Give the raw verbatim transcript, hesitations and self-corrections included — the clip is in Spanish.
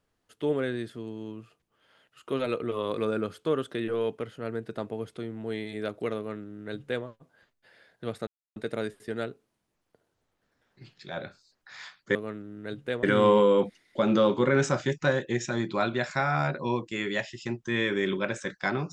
costumbres y sus sus cosas. Lo lo lo de los toros, que yo personalmente tampoco estoy muy de acuerdo con el tema, es bastante tradicional Claro. con el tema. Pero cuando ocurren esas fiestas, ¿es habitual viajar o que viaje gente de lugares cercanos?